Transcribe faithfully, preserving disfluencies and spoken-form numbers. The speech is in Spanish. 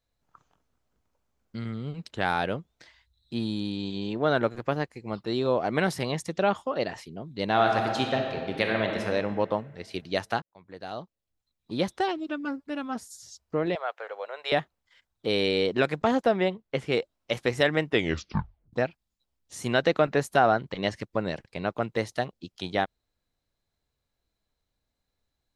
Mm, claro. Y bueno, lo que pasa es que, como te digo, al menos en este trabajo era así, ¿no? Llenabas la fichita, que literalmente es dar un botón, decir ya está, completado. Y ya está, no era más, no era más problema, pero bueno, un día. Eh, lo que pasa también es que, especialmente en este, si no te contestaban, tenías que poner que no contestan y que ya